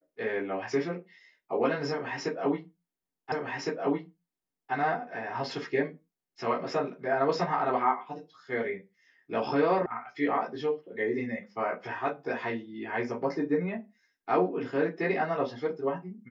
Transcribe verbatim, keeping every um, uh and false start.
آه، لو هسافر، اولا لازم ابقى حاسب قوي، لازم ابقى حاسب قوي انا آه، هصرف كام. سواء مثلا ده انا مثلا انا بقى حاطط خيارين. لو خيار ع- في عقد شغل جاي لي هناك، ففي حد هي- هيظبط لي الدنيا، او الخيار التاني انا لو سافرت لوحدي